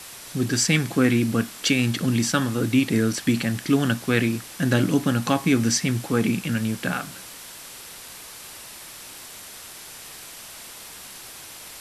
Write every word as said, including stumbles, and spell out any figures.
With the same query but change only some of the details, we can clone a query and that'll open a copy of the same query in a new tab.